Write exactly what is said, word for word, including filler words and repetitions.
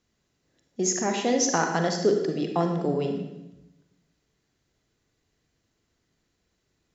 Discussions are understood to be ongoing.